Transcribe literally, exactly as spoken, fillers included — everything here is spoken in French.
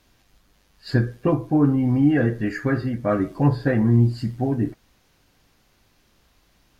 Cette toponymie a été choisie par les conseils municipaux des